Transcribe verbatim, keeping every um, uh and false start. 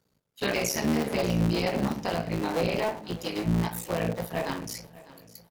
Florecen desde el invierno hasta la primavera y tienen una fuerte fragancia.